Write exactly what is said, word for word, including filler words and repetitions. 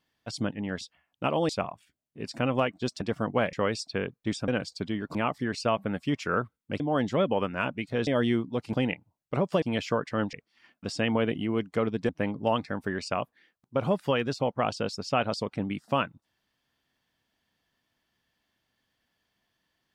investment in yours, not only self. It's kind of like just a different way, choice to do some fitness, to do your cleaning out for yourself in the future. Make it more enjoyable than that, because are you looking cleaning? But hopefully taking a short-term, the same way that you would go to the dip thing long-term for yourself. But hopefully this whole process, the side hustle, can be fun.